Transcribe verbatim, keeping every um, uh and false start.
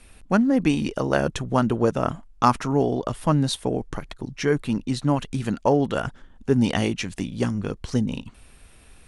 One may be allowed to wonder whether, after all, a fondness for practical joking is not even older than the age of the younger Pliny.